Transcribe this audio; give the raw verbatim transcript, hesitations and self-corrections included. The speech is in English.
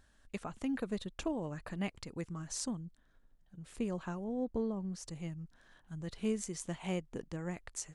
If I think of it at all, I connect it with my son, and feel how all belongs to him, and that his is the head that directs it.